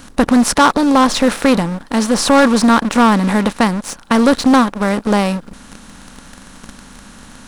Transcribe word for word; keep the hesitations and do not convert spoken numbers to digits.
But when Scotland lost her freedom, as the sword was not drawn in her defence, I looked not where it lay.